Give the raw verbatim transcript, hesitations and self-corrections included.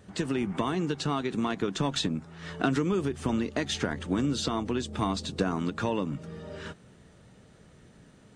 Actively bind the target mycotoxin and remove it from the extract when the sample is passed down the column.